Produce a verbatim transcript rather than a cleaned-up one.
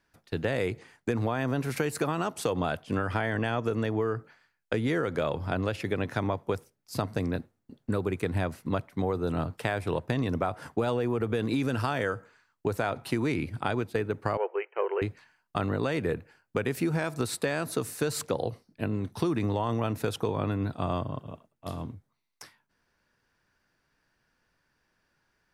today, then why have interest rates gone up so much and are higher now than they were a year ago? Unless you're going to come up with something that nobody can have much more than a casual opinion about. Well, they would have been even higher without Q E. I would say they're probably totally unrelated. But if you have the stance of fiscal, including long-run fiscal on an uh, um,